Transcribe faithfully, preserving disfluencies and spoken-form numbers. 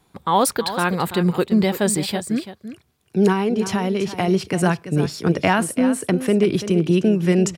ausgetragen auf dem Rücken der Versicherten? Nein, die teile ich ehrlich gesagt nicht. Und erstens empfinde ich den Gegenwind